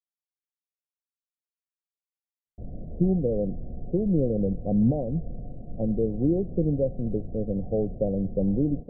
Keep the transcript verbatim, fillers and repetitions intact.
two million, two million a month on the real estate investment business and wholesaling some really